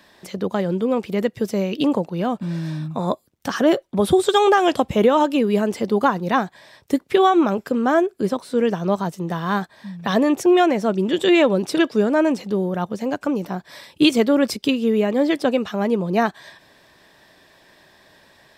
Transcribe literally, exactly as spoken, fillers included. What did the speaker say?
제도가 연동형 비례대표제인 거고요. 음. 어, 다른 뭐 소수 정당을 더 배려하기 위한 제도가 아니라 득표한 만큼만 의석수를 나눠 가진다라는 음. 측면에서 민주주의의 원칙을 구현하는 제도라고 생각합니다. 이 제도를 지키기 위한 현실적인 방안이 뭐냐?